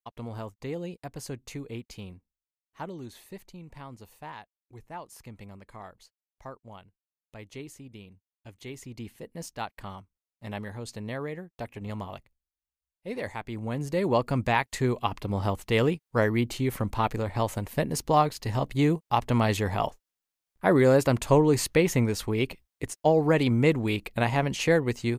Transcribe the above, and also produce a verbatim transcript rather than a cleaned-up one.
Optimal Health Daily, episode two eighteen. How to lose fifteen pounds of fat without skimping on the carbs, part one, by J C Dean of j c d fitness dot com. And I'm your host and narrator, Doctor Neil Malik. Hey there, happy Wednesday. Welcome back to Optimal Health Daily, where I read to you from popular health and fitness blogs to help you optimize your health. I realized I'm totally spacing this week. It's already midweek, and I haven't shared with you